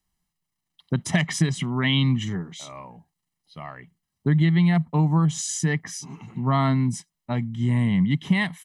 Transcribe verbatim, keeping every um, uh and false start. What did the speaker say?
The Texas Rangers. Oh, sorry. They're giving up over six runs a game. You can't